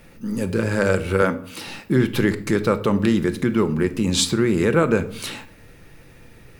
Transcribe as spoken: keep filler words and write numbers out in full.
Det här uttrycket att de blivit gudomligt instruerade,